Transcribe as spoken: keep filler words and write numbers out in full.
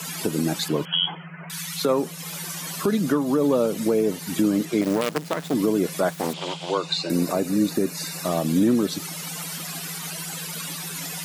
to the next location. So, pretty guerrilla way of doing A D R, but it's actually really effective. It works, and I've used it um, numerous